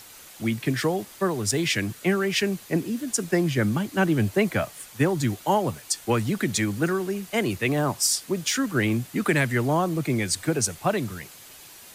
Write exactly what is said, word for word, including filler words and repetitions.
Weed control, fertilization, aeration, and even some things you might not even think of. They'll do all of it, while you could do literally anything else. With TruGreen, you can have your lawn looking as good as a putting green.